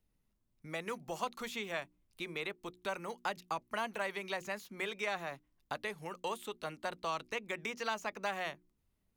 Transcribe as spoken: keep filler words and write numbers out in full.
ਮੈਨੂੰ ਬਹੁਤ ਖੁਸ਼ੀ ਹੈ ਕਿ ਮੇਰੇ ਪੁੱਤਰ ਨੂੰ ਅੱਜ ਆਪਣਾ ਡਰਾਈਵਿੰਗ ਲਾਇਸੈਂਸ ਮਿਲ ਗਿਆ ਹੈ ਅਤੇ ਹੁਣ ਉਹ ਸੁਤੰਤਰ ਤੌਰ 'ਤੇ ਗੱਡੀ ਚਲਾ ਸਕਦਾ ਹੈ।